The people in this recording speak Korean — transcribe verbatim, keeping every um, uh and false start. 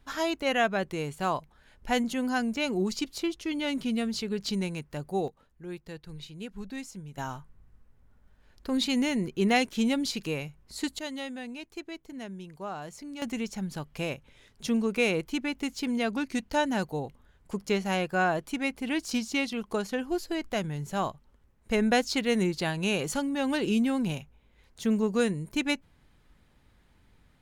하이데라바드에서 반중항쟁 오십칠 주년 기념식을 진행했다고 로이터 통신이 보도했습니다. 통신은 이날 기념식에 수천여 명의 티베트 난민과 승려들이 참석해 중국의 티베트 침략을 규탄하고 국제사회가 티베트를 지지해 줄 것을 호소했다면서 벤바치렌 의장의 성명을 인용해 중국은 티베트